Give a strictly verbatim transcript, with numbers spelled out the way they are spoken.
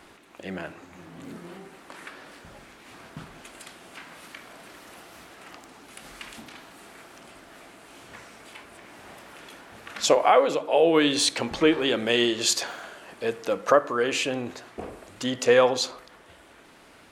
Amen. So I was always completely amazed at the preparation details